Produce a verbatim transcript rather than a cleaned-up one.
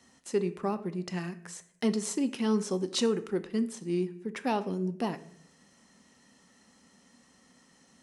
city property tax, and a city council that showed a propensity for travel in the back.